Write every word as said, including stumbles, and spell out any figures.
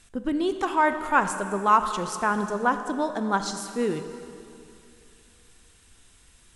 But beneath the hard crust of the lobster is found a delectable and luscious food.